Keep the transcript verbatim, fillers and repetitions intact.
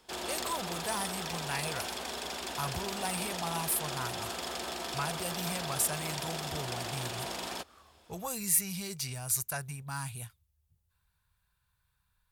ego obodo anyị bụ naira abụrụla ihe mara afọ n'ala ma abịa n'ihe gbasara ego mba ụwa niile. O nweghịzi ihe eji ya azụta n'ime ahịa.